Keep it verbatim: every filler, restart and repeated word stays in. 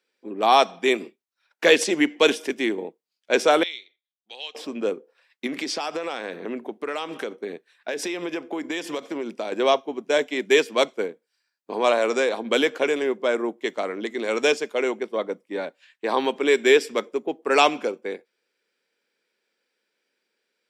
रात दिन कैसी भी परिस्थिति हो, ऐसा नहीं, बहुत सुंदर इनकी साधना है, हम इनको प्रणाम करते हैं। ऐसे ही हमें जब कोई देशभक्त मिलता है, जब आपको बताया कि देशभक्त है, तो हमारा हृदय, हम भले खड़े नहीं हो पाए रोग के कारण, लेकिन हृदय से खड़े होकर स्वागत किया है कि हम अपने देशभक्त को प्रणाम करते हैं।